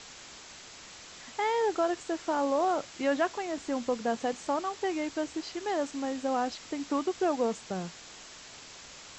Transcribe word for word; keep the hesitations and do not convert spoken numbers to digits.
É, agora que você falou, e eu já conheci um pouco da série, só não peguei pra assistir mesmo, mas eu acho que tem tudo pra eu gostar.